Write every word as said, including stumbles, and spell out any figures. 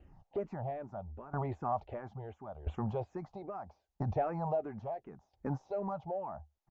Get your hands on buttery soft cashmere sweaters from just sixty bucks, Italian leather jackets, and so much more.